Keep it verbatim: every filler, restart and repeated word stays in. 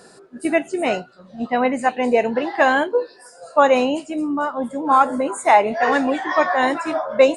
divertimento. Então, eles aprenderam brincando, porém de, uma, de um modo bem sério. Então, é muito importante, bem